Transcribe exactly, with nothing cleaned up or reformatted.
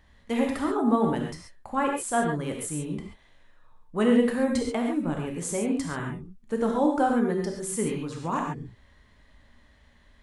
There had come a moment, quite suddenly it seemed, when it occurred to everybody at the same time that the whole government of the city was rotten.